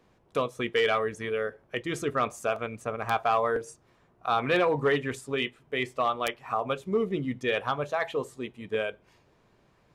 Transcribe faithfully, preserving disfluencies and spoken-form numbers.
don't sleep eight hours either. I do sleep around seven, seven and a half hours. Um, and then it will grade your sleep based on like how much moving you did, how much actual sleep you did.